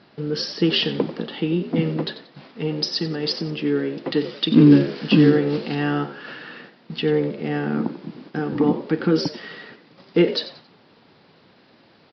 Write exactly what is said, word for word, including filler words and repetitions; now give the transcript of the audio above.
and the session that he and and Sir Mason Jury did together mm. during our during our our block, because it